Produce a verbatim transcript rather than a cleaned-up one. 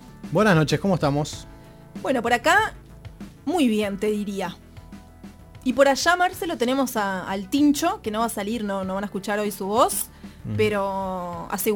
Buenas noches, ¿cómo estamos? Bueno, por acá, muy bien, te diría. Y por allá, Marcelo, tenemos a, al Tincho, que no va a salir, no, no van a escuchar hoy su voz, mm. pero asegura